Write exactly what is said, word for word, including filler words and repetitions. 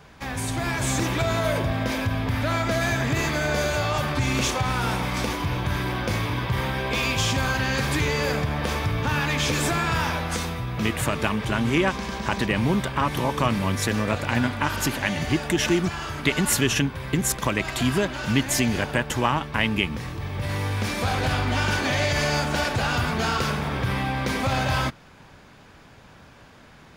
Es fährst du blöd, da will Himmel auf die Schwarz. Ich schöne dir, hab ich gesagt. Mit Verdammt lang her hatte der Mundart-Rocker neunzehnhunderteinundachtzig einen Hit geschrieben, der inzwischen ins kollektive Mitsingrepertoire einging.